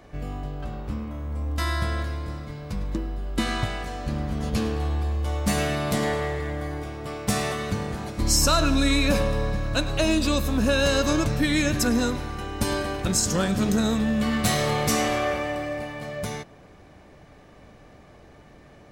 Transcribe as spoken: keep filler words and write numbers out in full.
Suddenly, an angel from heaven appeared to him and strengthened him.